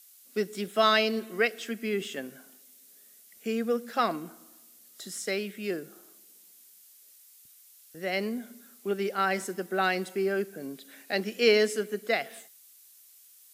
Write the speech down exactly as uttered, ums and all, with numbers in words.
with divine retribution. He will come to save you. Then will the eyes of the blind be opened, and the ears of the deaf